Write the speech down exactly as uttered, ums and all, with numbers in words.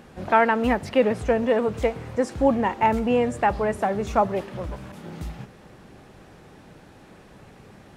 কারণ আমি আজকে রেস্টুরেন্টে হচ্ছে জাস্ট ফুড না, অ্যাম্বিয়েন্স তারপরে সার্ভিস সব রেট করবো।